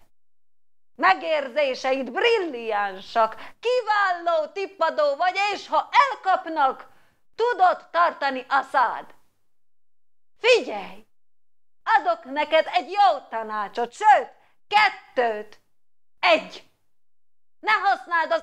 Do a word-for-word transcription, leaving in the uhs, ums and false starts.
Megérzéseid brilliánsak, kiváló tippadó vagy, és ha elkapnak, tudod tartani a szád. Figyelj! Adok neked egy jó tanácsot, sőt, kettőt. Egy. Ne használd az